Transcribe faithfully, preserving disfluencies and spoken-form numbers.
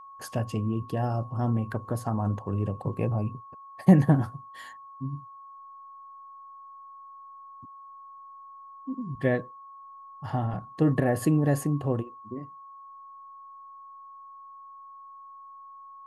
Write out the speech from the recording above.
Extra चाहिए क्या? आप हाँ मेकअप का सामान थोड़ी रखोगे भाई। है ना? ड्रे हाँ तो ड्रेसिंग व्रेसिंग थोड़ी है।